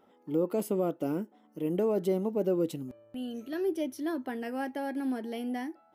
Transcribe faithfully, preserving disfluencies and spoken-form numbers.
లూకా సువార్త రెండవ అధ్యాయము పదవ వచనం. మీ ఇంట్లో మీ చర్చిలో పండగ వాతావరణం మొదలైందా?